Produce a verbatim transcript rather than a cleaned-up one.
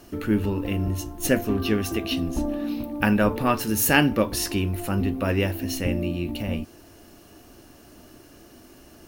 approval in several jurisdictions and are part of the Sandbox scheme funded by the F S A in the U K.